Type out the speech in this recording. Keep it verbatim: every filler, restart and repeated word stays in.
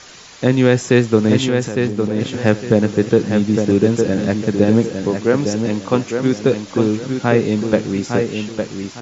N U S A's donations have benefited needy students and academic programs and contributed to high-impact research.